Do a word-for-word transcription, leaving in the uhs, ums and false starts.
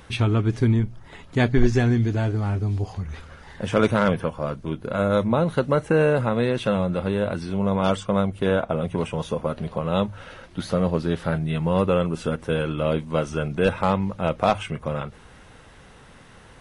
انشالله بتونیم گپی بزنیم به درد مردم بخوره. انشالله که همینطور خواهد بود. من خدمت همه شنونده های عزیزمونم عرض کنم که الان که با شما صحبت میکنم دوستان حوزه فنی ما دارن به صورت لایو و زنده هم پخش میکنن.